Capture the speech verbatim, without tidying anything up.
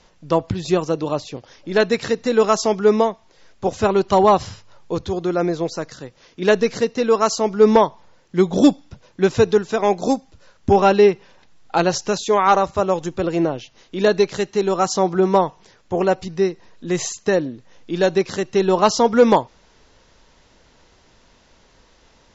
dans plusieurs adorations. Il a décrété le rassemblement pour faire le tawaf autour de la maison sacrée. Il a décrété le rassemblement, le groupe, le fait de le faire en groupe pour aller à la station Arafat lors du pèlerinage. Il a décrété le rassemblement pour lapider les stèles. Il a décrété le rassemblement